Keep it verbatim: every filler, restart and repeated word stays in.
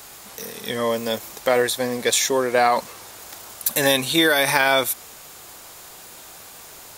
you know, and the, the batteries venting gets shorted out. And then here I have